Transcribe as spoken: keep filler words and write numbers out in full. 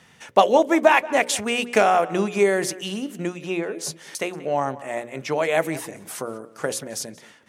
But we'll be back next week, uh, New Year's Eve, New Year's. Stay warm and enjoy everything for Christmas. And